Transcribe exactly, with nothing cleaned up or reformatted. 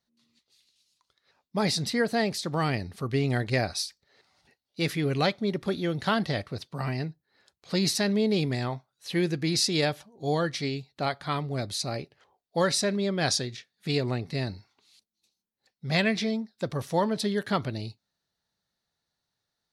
My sincere thanks to Brian for being our guest. If you would like me to put you in contact with Brian, please send me an email through the b c f org dot com website or send me a message via LinkedIn. Managing the performance of your company